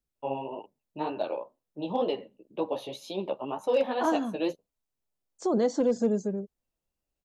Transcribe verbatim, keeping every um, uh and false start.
おなんだろう。日本でどこ出身とか、まあそういう話はああ、する。そうね、するするする。